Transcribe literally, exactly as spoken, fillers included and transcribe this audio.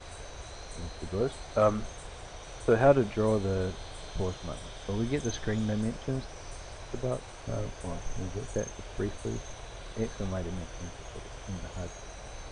Um, so how to draw the force mode. Well, we get the screen dimensions about, uh, well, we get that just briefly. X and Y dimensions in the H U D.